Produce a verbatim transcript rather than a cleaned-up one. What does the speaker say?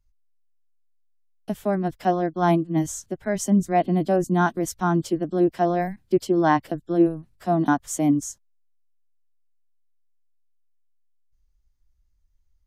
A form of color blindness. The person's retina does not respond to the blue color, due to lack of blue cone opsins.